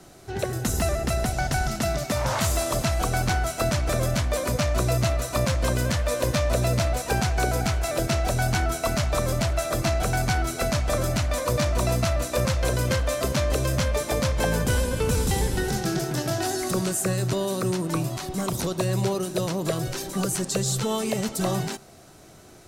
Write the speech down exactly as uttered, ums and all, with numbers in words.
تو مثل بارونی، من خود مردابم واسه چشمای تو.